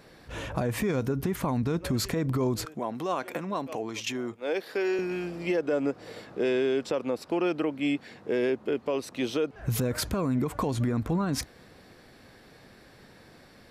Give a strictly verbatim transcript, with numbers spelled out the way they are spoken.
I fear that they found the two scapegoats, one black and one Polish Jew. The expelling of Cosby and Polański